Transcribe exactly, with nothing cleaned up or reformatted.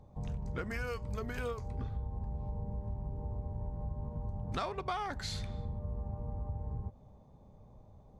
Let me up, let me up. No, the box.